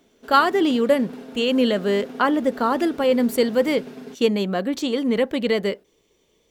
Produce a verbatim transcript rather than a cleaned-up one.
காதலியுடன் தேனிலவு அல்லது காதல் பயணம் செல்வது என்னை மகிழ்ச்சியில் நிரப்புகிறது.